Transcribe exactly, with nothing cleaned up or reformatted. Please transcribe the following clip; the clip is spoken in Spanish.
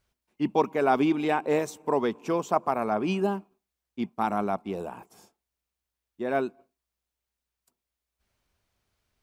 y porque la Biblia es provechosa para la vida y para la piedad. Y era el